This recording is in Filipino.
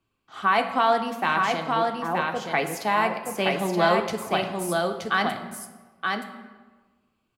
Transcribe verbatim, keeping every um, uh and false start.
High quality fashion, high quality fashion, the price tag. Say hello to Quince. Say hello to Quince. I'm, I'm